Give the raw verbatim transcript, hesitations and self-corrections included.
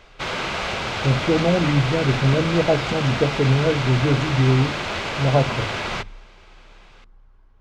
Son surnom lui vient de son admiration du personnage de jeux vidéo Lara Croft.